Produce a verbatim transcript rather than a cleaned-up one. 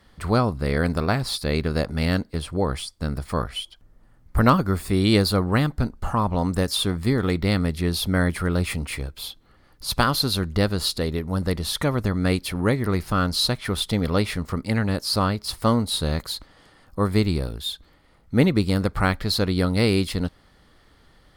dwell there, and the last state of that man is worse than the first. Pornography is a rampant problem that severely damages marriage relationships. Spouses are devastated when they discover their mates regularly find sexual stimulation from internet sites, phone sex, or videos. Many begin the practice at a young age, and